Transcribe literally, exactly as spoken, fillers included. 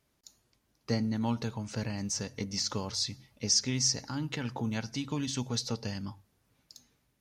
Tenne molte conferenze e discorsi e scrisse anche alcuni articoli su questo tema.